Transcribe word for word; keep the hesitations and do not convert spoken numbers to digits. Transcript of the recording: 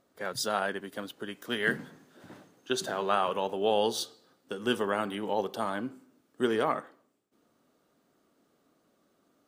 Outside, it becomes pretty clear just how loud all the walls that live around you all the time really are.